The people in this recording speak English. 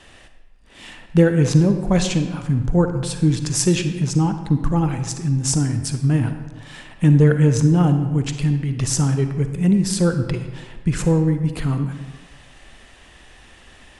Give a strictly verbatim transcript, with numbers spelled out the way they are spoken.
There is no question of importance whose decision is not comprised in the science of man, and there is none which can be decided with any certainty before we become